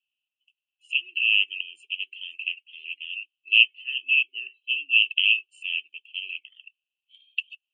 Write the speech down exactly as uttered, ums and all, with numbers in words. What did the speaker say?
Some diagonals of a concave polygon lie partly or wholly outside the polygon.